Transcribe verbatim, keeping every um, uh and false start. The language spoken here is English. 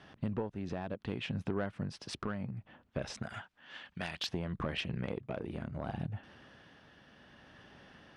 In both these adaptations, the reference to spring, Vesna, matched the impression made by the young lad.